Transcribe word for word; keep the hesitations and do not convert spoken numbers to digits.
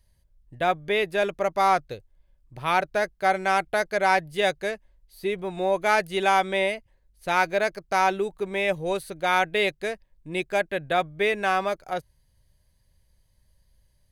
डब्बे जलप्रपात भारतक कर्नाटक राज्यक शिवमोगा जिलामे सागरक तालुकमे होसगाडेक निकट डब्बे नामक स्थानमे अवस्थित अछि।